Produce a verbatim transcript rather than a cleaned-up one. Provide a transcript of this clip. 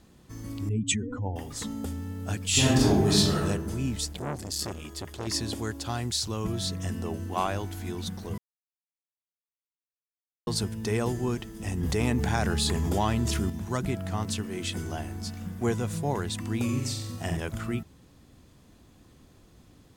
Nature calls. A gentle whisper that weaves through the city to places where time slows and the wild feels close. Tales of Dale Wood and Dan Patterson wind through rugged conservation lands where the forest breathes and a creek